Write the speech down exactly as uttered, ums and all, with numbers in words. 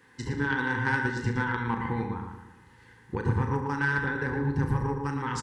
اجتماعنا هذا اجتماعا مرحوما، وتفرقنا بعده تفرقا معصوما.